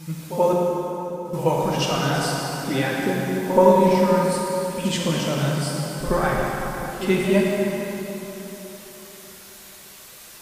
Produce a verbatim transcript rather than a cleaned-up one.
واکنش شانه است reactive quality assurance پیش کنشانه است proactive کیفیت